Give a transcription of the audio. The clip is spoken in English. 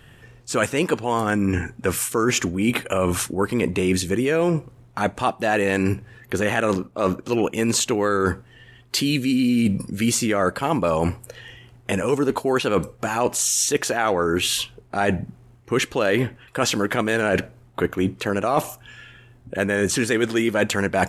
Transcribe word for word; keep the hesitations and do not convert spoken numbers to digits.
So I think upon the first week of working at Dave's Video, I popped that in because they had a, a little in-store T V V C R combo. And over the course of about six hours, I'd push play, customer would come in, and I'd quickly turn it off. And then as soon as they would leave, I'd turn it back